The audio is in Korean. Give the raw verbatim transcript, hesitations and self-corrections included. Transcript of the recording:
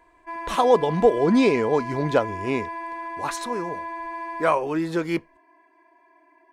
파워 넘버 원이에요. 이 공장이 왔어요. 야, 우리 저기